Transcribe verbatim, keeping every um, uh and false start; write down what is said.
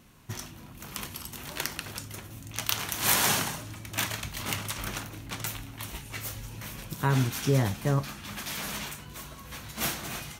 Campuchia cho